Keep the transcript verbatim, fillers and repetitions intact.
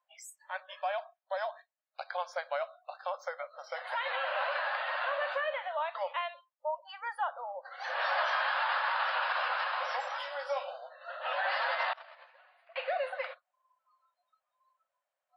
He's had me bio bio. I can't say bio. I can't say that for a second. Try another one. Oh, no, try another one. Go on. Um, monkey risotto. Monkey risotto. It's good, isn't it?